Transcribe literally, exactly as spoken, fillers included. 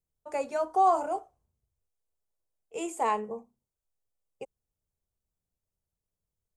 que yo corro y salgo.